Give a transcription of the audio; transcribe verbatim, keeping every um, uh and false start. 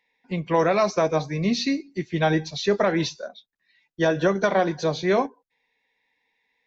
inclourà les dates d'inici i finalització previstes, i el lloc de realització.